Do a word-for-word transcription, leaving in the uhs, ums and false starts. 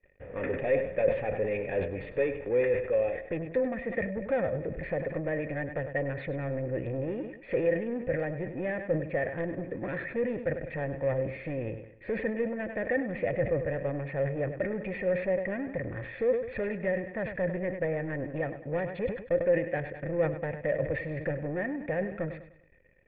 undertake. That's happening as we speak. We've got... Pintu masih terbuka untuk bersatu kembali dengan Partai Nasional minggu ini, seiring berlanjutnya pembicaraan untuk mengakhiri perpecahan koalisi. Susan Lee mengatakan masih ada beberapa masalah yang perlu diselesaikan, termasuk solidaritas kabinet bayangan yang wajib, otoritas ruang partai oposisi gabungan, dan